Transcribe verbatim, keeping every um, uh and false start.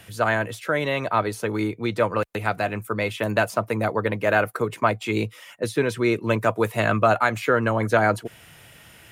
Zion is training. Obviously, we we don't really have that information. That's something that we're going to get out of Coach Mike G as soon as we link up with him. But I'm sure knowing Zion's